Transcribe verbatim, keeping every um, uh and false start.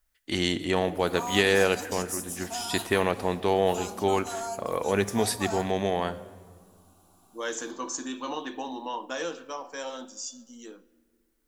et, et on boit de la bière, et puis on joue des jeux de société en attendant, on rigole. Euh, honnêtement, c'est des bons moments, hein. Ouais, c'est c'est des- vraiment des bons moments. D'ailleurs, je vais en faire un d'ici. euh,